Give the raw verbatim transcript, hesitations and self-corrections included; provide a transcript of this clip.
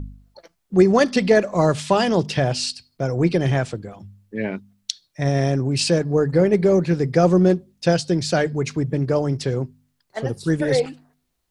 we went to get our final test about a week and a half ago. Yeah. And we said, we're going to go to the government testing site, which we've been going to and for the previous. Free.